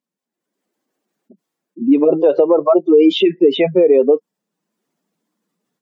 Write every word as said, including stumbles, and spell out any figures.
دي برضه يعتبر برضه ايه شبه شبه رياضات.